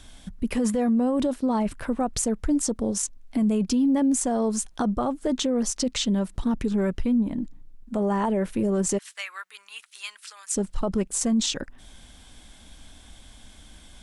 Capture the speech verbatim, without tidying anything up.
because their mode of life corrupts their principles, and they deem themselves above the jurisdiction of popular opinion. The latter feel as if they were beneath the influence of public censure,